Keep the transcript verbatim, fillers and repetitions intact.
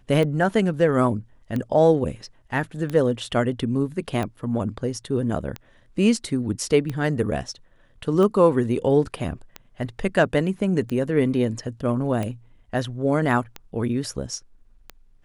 They had nothing of their own, and always, after the village started to move the camp from one place to another, these two would stay behind the rest, to look over the old camp and pick up anything that the other Indians had thrown away as worn out or useless.